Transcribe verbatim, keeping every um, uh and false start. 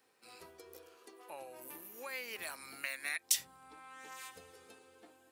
Oh, wait a minute.